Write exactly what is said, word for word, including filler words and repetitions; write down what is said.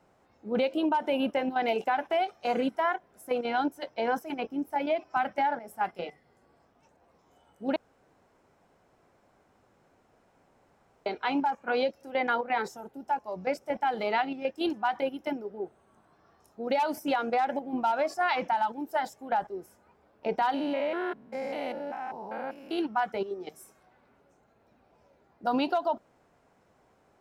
Gurekin bat egiten duen elkarte, herritar zein edozein ekintzailek parte har dezake. Gure hainbat proiekturen aurrean sortutako beste talde eragileekin bat egiten dugu. Gure auzian behar dugun babesa eta laguntza eskuratuz. Eta aldeekin bat eginez. Domikoko